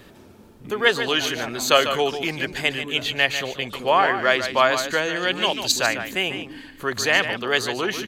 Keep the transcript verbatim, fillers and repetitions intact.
The resolution and the so-called independent international inquiry raised by Australia are not the same thing. For example, the resolution